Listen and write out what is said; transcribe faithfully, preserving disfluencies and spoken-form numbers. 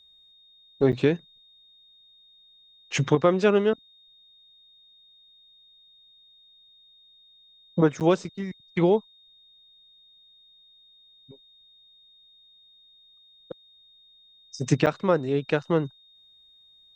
Ok. Tu pourrais pas me dire le mien? Bah, tu vois, c'est qui le petit gros? C'était Cartman, Eric Cartman.